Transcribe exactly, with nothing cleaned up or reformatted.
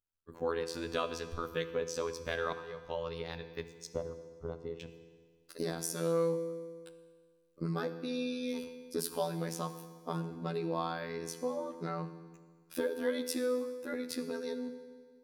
recorded, so the dub isn't perfect, but so it's better audio quality and it, it's better pronunciation. Yeah, so might be disqualifying myself on money wise. Well, no, thirty-two, thirty-two million